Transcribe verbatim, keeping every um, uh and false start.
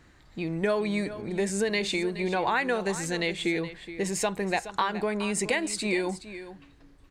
You know you this is an issue. You know I know this is an issue. This is something that I'm going to use against you.